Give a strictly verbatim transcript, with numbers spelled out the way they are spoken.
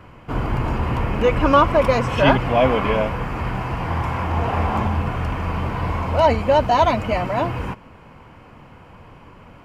Did it come off that guy's truck? Sheet of plywood, yeah. Well, you got that on camera.